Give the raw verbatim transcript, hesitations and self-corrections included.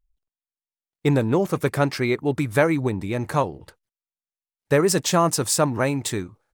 In the north of the country it will be very windy and cold. There is a chance of some rain too,